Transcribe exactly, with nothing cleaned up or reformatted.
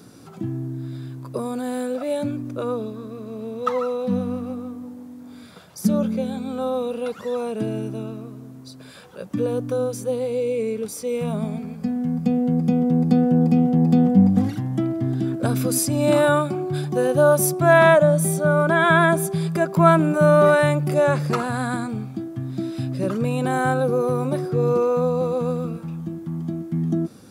Con el viento surgen los recuerdos repletos de ilusión. La fusión de dos personas que cuando encajan germina algo mejor.